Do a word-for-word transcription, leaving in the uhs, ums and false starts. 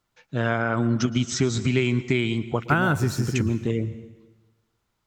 eh, un giudizio svilente in qualche ah, modo, sì, semplicemente... Sì, sì.